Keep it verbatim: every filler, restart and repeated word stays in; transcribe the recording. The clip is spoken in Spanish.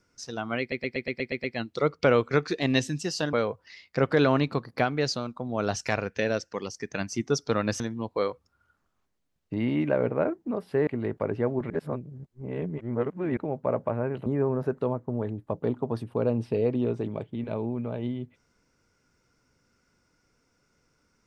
el American Truck, pero creo que en esencia son el juego. Creo que lo único que cambia son como las carreteras por las que transitas, pero en ese mismo juego. Sí, la verdad, no sé, que le parecía aburrido eso. Eh, mi mi lo vi como para pasar el ruido, uno se toma como el papel como si fuera en serio, se imagina uno ahí.